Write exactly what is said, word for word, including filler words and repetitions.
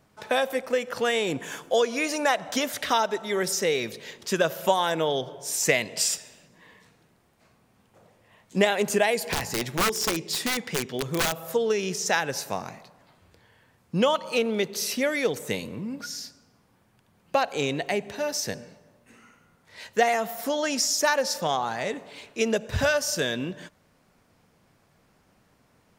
perfectly clean, or using that gift card that you received to the final cent. Now, in today's passage, we'll see two people who are fully satisfied, not in material things, but in a person. They are fully satisfied in the person